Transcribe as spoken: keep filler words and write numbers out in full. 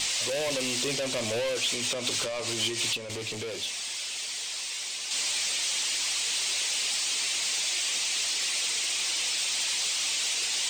Gona, não tem tanta morte, não tem tanto caso do jeito que tinha na Breaking Bad.